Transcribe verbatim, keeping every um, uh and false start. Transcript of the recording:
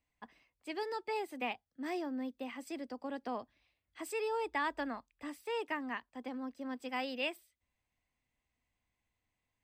自分のペースで前を向いて走るところと、走り終えた後の達成感がとても気持ちがいいです。